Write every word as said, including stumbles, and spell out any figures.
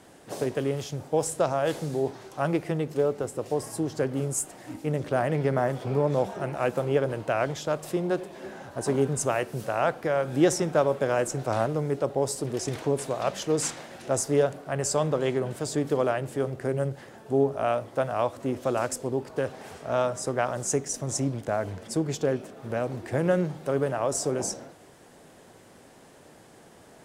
der italienischen Post erhalten, wo angekündigt wird, dass der Postzustelldienst in den kleinen Gemeinden nur noch an alternierenden Tagen stattfindet, also jeden zweiten Tag. Wir sind aber bereits in Verhandlung mit der Post und wir sind kurz vor Abschluss, dass wir eine Sonderregelung für Südtirol einführen können, wo äh, dann auch die Verlagsprodukte äh, sogar an sechs von sieben Tagen zugestellt werden können. Darüber hinaus soll es